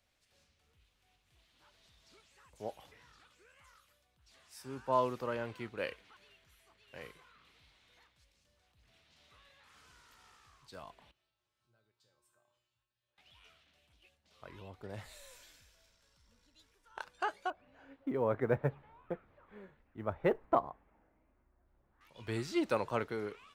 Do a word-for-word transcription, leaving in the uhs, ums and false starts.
怖っ。スーパーウルトラヤンキープレイ。はい。じゃあ、殴っちゃいますか。あ、弱くね。弱くね。今、減った？ベジータの火力